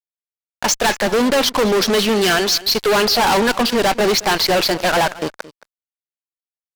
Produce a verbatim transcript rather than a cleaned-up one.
Es tracta d'un dels cúmuls més llunyans, situant-se a una considerable distància del centre galàctic.